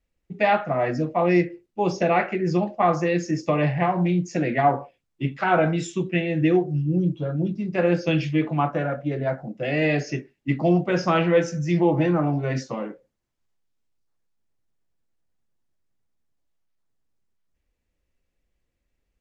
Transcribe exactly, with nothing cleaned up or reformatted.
o pé atrás. Eu falei, pô, será que eles vão fazer essa história realmente ser legal? E, cara, me surpreendeu muito. É muito interessante ver como a terapia ali acontece e como o personagem vai se desenvolvendo ao longo da história.